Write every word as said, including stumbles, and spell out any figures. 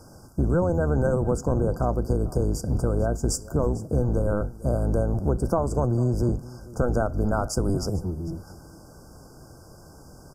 You really never know what's going to be a complicated case until you actually go in there, and then what you thought was going to be easy turns out to be not so easy.